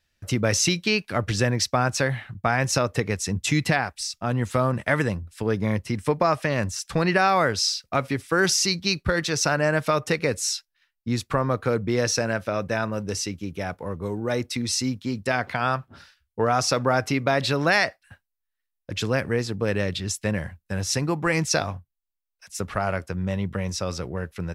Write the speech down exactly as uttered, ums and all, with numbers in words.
To you by SeatGeek, our presenting sponsor. Buy and sell tickets in two taps on your phone. Everything fully guaranteed. Football fans, twenty dollars off your first SeatGeek purchase on N F L tickets. Use promo code B S N F L. Download the SeatGeek app or go right to SeatGeek dot com. We're also brought to you by Gillette. A Gillette razor blade edge is thinner than a single brain cell. That's the product of many brain cells at work, from the